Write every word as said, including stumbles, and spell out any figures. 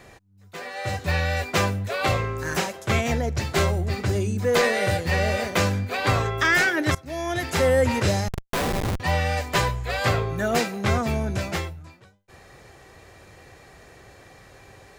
I can't let you go, baby. I just want to tell you that. No, no, no.